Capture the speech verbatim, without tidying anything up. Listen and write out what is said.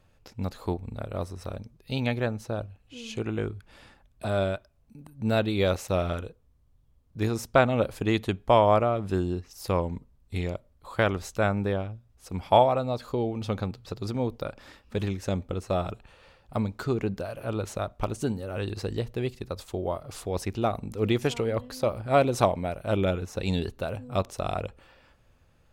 nationer. Alltså så här, inga gränser. Mm. Uh, när det är så här, det är så spännande, för det är typ bara vi som är självständiga, som har en nation som kan typ sätta oss emot det. För till exempel så här, ja men kurder eller så här, palestinier är ju så här jätteviktigt att få, få sitt land. Och det förstår jag också. Ja, eller samer eller så här, inuiter. Mm. Att så här,